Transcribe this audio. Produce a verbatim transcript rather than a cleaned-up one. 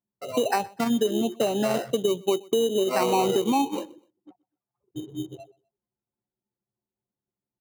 et afin de nous permettre de voter les amendements.